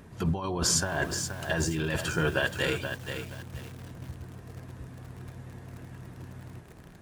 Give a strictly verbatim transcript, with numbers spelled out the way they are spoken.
The boy was sad as he left her that day.